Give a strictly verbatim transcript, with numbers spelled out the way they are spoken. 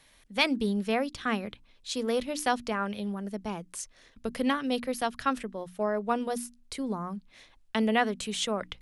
Then, being very tired, she laid herself down in one of the beds, but could not make herself comfortable, for one was too long and another too short.